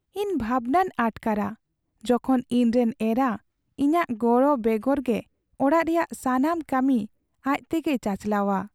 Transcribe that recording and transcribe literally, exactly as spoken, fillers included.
ᱤᱧ ᱵᱷᱟᱵᱽᱱᱟᱧ ᱟᱴᱠᱟᱨᱟ ᱡᱚᱠᱷᱚᱱ ᱤᱧᱨᱮᱱ ᱮᱨᱟ ᱤᱧᱟᱹᱜ ᱜᱚᱲᱚ ᱵᱮᱜᱚᱨ ᱜᱮ ᱚᱲᱟᱜ ᱨᱮᱭᱟᱜ ᱥᱟᱱᱟᱢ ᱠᱟᱹᱢᱤ ᱟᱡ ᱛᱮᱜᱮᱭ ᱪᱟᱪᱟᱞᱟᱣᱟ ᱾